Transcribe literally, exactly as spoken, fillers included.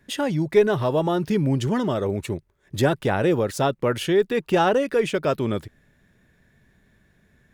હંમેશા યુ.કે.ના હવામાનથી મૂંઝવણમાં રહું છું, જ્યાં ક્યારે વરસાદ પડશે તે ક્યારેય કહી શકાતું નથી.